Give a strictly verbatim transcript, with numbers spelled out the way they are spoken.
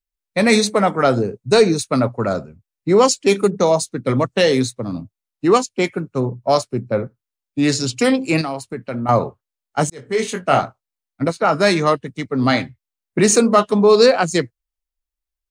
என்ன யூஸ் பண்ணக்கூடாது? த யூஸ் பண்ணக்கூடாது. He was taken to hospital. மொட்டையை use பண்ணணும். He was taken to hospital. He is still in hospital now. As a patient. Understand? That you have to keep in mind. Prison பார்க்கும்போது as a